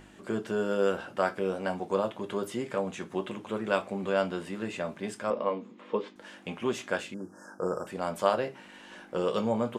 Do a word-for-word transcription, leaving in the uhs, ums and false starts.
Cât dacă ne-am bucurat cu toții că au început lucrările acum doi ani de zile și am prins că am fost incluși ca și uh, finanțare, uh, în momentul